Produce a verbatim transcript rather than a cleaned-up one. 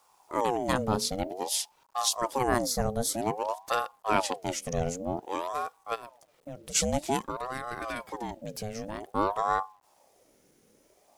ölümünden bahsedebilir. İş makine mühendisleri odasıyla birlikte gerçekleştiriyoruz bu oyunu ve yurt dışındaki analarla alakalı bir tecrübe oldu.